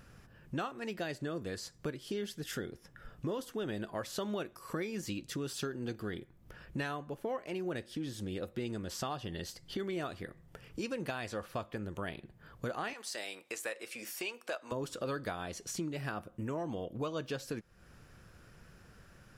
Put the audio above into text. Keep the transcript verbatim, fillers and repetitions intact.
Not many guys know this, but here's the truth. Most women are somewhat crazy to a certain degree. Now, before anyone accuses me of being a misogynist, hear me out here. Even guys are fucked in the brain. What I am saying is that if you think that most other guys seem to have normal, well-adjusted